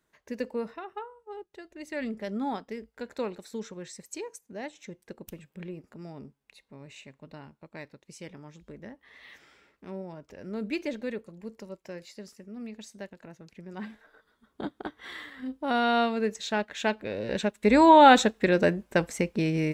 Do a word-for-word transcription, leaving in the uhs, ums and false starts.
Ты такой, ха-ха, вот что-то веселенькое. Но ты как только вслушиваешься в текст, да, чуть-чуть, ты такой понимаешь, блин, камон, типа вообще куда, какая тут веселье может быть, да? Вот. Но бит, я же говорю, как будто вот э, четырнадцать лет, ну, мне кажется, да, как раз во времена. А, Вот эти шаг, шаг, э, шаг вперед, шаг вперед, там всякие